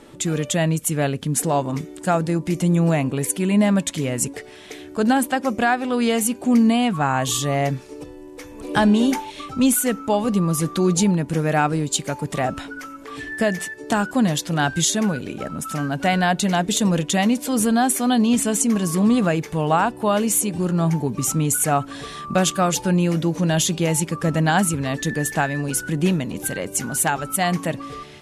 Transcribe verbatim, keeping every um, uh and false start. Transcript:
u rečenici velikim slovom, kao da je u pitanju engleski ili nemački jezik. Kod nas takva pravila u jeziku ne važe. A mi, mi se povodimo za tuđim ne proveravajući kako treba. Kad tako nešto napišemo ili jednostavno na taj način napišemo rečenicu, za nas ona nije sasvim razumljiva i polako, ali sigurno gubi smisao. Baš kao što nije u duhu našeg jezika kada naziv nečega stavimo ispred imenice, recimo Sava centar.